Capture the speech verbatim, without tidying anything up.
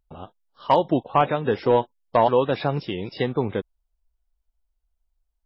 了。毫不夸张地说，保罗的伤情牵动着